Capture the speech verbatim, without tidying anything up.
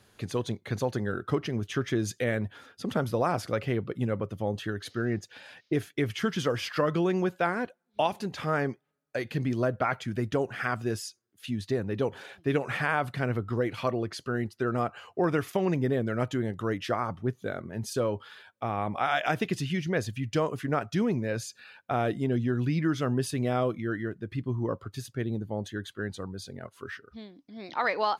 consulting, consulting or coaching with churches, and sometimes they'll ask like, hey, but you know, about the volunteer experience. If, if churches are struggling with that, oftentimes it can be led back to, they don't have this fused in. They don't, they don't have kind of a great huddle experience. They're not, or they're phoning it in. They're not doing a great job with them. And so um, I, I think it's a huge miss. If you don't, if you're not doing this, uh, you know, your leaders are missing out. Your, your, the people who are participating in the volunteer experience are missing out for sure. Mm-hmm. All right. Well,